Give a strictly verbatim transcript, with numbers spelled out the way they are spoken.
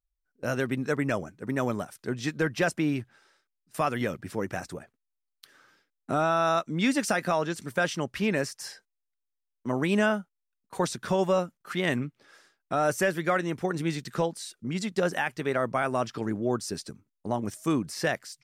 Uh, there'd be there'd be no one. There'd be no one left. There'd, ju- there'd just be Father Yod before he passed away. Uh, music psychologist and professional pianist Marina Korsakova-Krien uh, says regarding the importance of music to cults, music does activate our biological reward system, along with food, sex,